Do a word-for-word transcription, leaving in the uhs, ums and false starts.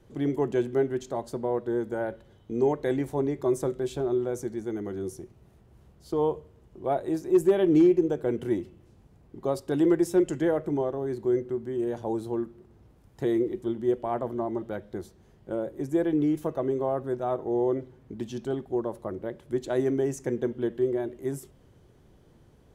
Supreme Court judgment which talks about is that no telephonic consultation unless it is an emergency. So is, is there a need in the country? Because telemedicine today or tomorrow is going to be a household thing. It will be a part of normal practice. Uh, is there a need for coming out with our own digital code of conduct, which I M A is contemplating and is